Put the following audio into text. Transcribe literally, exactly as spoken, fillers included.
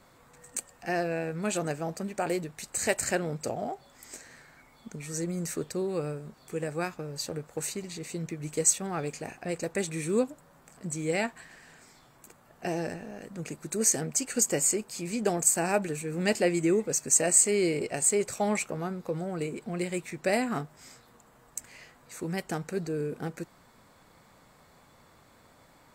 Euh, moi, j'en avais entendu parler depuis très très longtemps. Donc, je vous ai mis une photo, euh, vous pouvez la voir euh, sur le profil. J'ai fait une publication avec la, avec la pêche du jour d'hier. Euh, donc les couteaux, c'est un petit crustacé qui vit dans le sable. Je vais vous mettre la vidéo parce que c'est assez, assez étrange quand même comment on les, on les récupère. Il faut mettre un peu de... Un peu